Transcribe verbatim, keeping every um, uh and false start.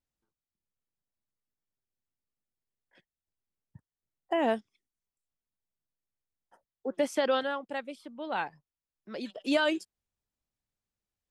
É, o terceiro ano é um pré-vestibular. E, e antes